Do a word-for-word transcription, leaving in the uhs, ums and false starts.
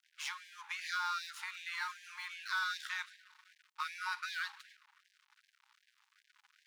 جنوبها في اليوم الآخر. أما بعد،